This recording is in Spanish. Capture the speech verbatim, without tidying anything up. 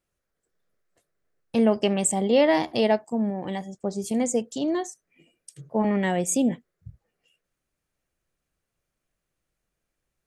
En lo que me saliera era como en las exposiciones equinas con una vecina.